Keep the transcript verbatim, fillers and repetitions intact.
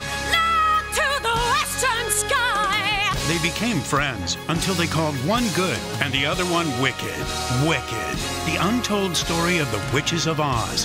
Look to the western sky. They became friends until they called one good and the other one wicked. Wicked. The untold story of the Witches of Oz.